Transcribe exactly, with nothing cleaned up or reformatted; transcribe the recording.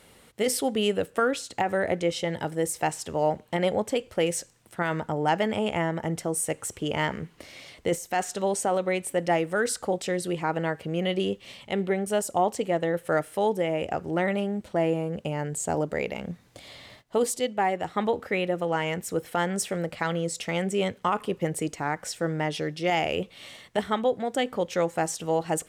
This will be the first ever edition of this festival, and it will take place from eleven a.m. until six p.m. This festival celebrates the diverse cultures we have in our community and brings us all together for a full day of learning, playing, and celebrating. Hosted by the Humboldt Creative Alliance with funds from the county's transient occupancy tax from Measure J, the Humboldt Multicultural Festival has